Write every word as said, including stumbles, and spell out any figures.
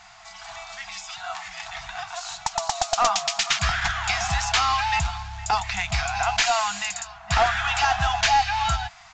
Oh, is this on, nigga? Okay, good. I'm gone, nigga. Oh, you ain't got no back.